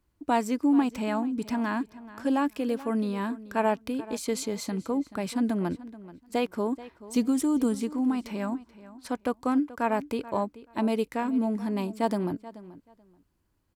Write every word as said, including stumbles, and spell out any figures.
बाजिगु मायथाइयाव बिथाङा खोला केलिफ'र्निया काराटे एस'सिएशनखौ गायसनदोंमोन, जायखौ जिगुजौ द'जिगु मायथाइयाव श'ट'कन काराटे अफ आमेरिका मुं होनाय जादोंमोन।